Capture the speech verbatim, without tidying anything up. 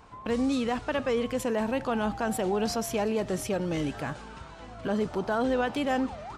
prendidas para pedir que se les reconozcan seguro social y atención médica. Los diputados debatirán